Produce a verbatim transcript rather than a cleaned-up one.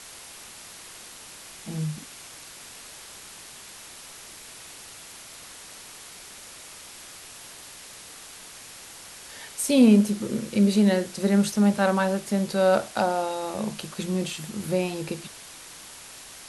Hum. Sim, tipo, imagina, deveríamos também estar mais atento a, a o que é que os miúdos veem, o que é que